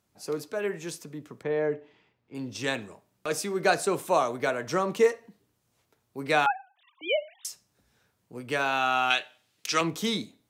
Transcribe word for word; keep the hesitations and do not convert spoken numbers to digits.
So it's better just to be prepared in general. Let's see what we got so far. We got our drum kit. We got, we got drum key.